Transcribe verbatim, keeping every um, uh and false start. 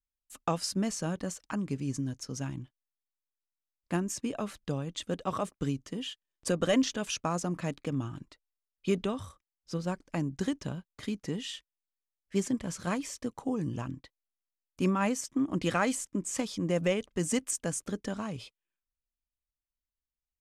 aufs Messer das Angewiesene zu sein. Ganz wie auf Deutsch wird auch auf Britisch zur Brennstoffsparsamkeit gemahnt. Jedoch, so sagt ein Dritter kritisch, wir sind das reichste Kohlenland. Die meisten und die reichsten Zechen der Welt besitzt das Dritte Reich.